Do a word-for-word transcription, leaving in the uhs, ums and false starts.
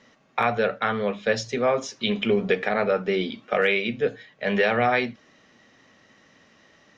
Other annual festivals include the Canada Day Parade and the Aride